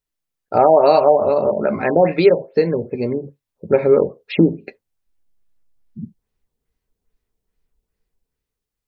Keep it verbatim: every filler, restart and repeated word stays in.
آه، آه، آه، آه، آه، لأ مع إنها كبيرة في السن بس جميلة، شكلها حلو أوي، شيك.